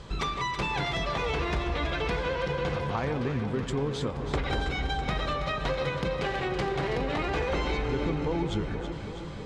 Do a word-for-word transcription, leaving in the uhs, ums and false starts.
Violin virtuoso, the composer,